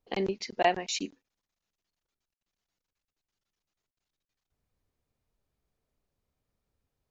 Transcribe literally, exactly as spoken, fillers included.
I need to buy my sheep.